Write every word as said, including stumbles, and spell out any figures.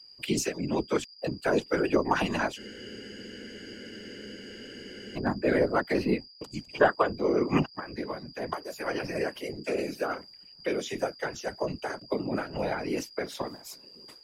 quince minutos. Entonces, pero yo imaginas, de verdad que sí. Y mira, cuando uno digo, entonces váyase, váyase de aquí, entonces ya, pero si te alcancé a contar con una nueva diez personas.